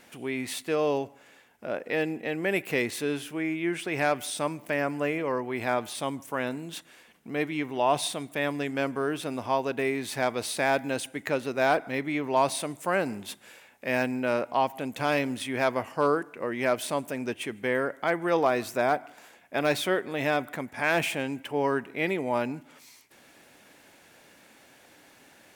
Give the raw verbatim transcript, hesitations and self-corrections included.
We still, uh, in, in many cases, we usually have some family or we have some friends. Maybe you've lost some family members and the holidays have a sadness because of that. Maybe you've lost some friends and uh, oftentimes you have a hurt or you have something that you bear. I realize that, and I certainly have compassion toward anyone